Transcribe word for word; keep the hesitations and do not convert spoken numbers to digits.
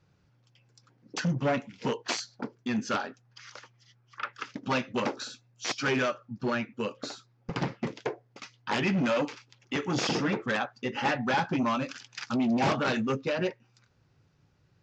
two blank books inside. Blank books. Straight up blank books. I didn't know. It was shrink wrapped. It had wrapping on it. I mean, now that I look at it,